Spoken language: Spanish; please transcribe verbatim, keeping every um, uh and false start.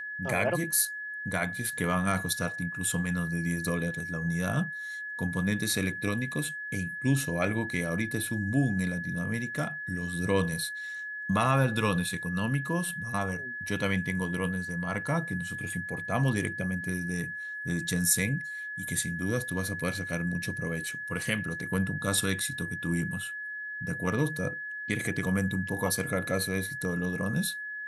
A ver, gadgets, gadgets que van a costarte incluso menos de diez dólares la unidad, componentes electrónicos e incluso algo que ahorita es un boom en Latinoamérica, los drones. Va a haber drones económicos, va a haber, yo también tengo drones de marca que nosotros importamos directamente desde, desde Shenzhen y que sin dudas tú vas a poder sacar mucho provecho. Por ejemplo, te cuento un caso de éxito que tuvimos. ¿De acuerdo? ¿Está- ¿Quieres que te comente un poco acerca del caso de éxito de los drones?